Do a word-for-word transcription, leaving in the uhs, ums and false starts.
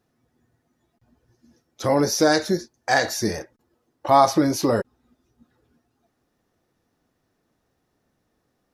Tony Saxton's accent, possibly slurred.